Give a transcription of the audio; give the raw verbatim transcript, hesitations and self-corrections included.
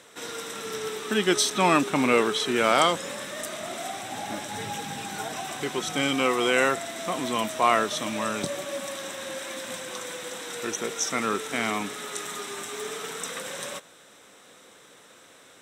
Pretty good storm coming over Sea Isle. People standing over there. Something's on fire somewhere. There's that center of town.